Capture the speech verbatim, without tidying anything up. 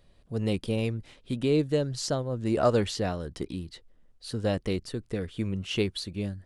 When they came, he gave them some of the other salad to eat, so that they took their human shapes again.